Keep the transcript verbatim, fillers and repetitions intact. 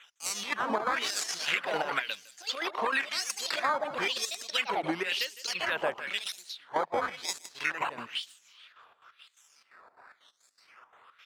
मी तुम्हाला हे करणार मॅडम. खोली तुमच्यासाठी हॉटेल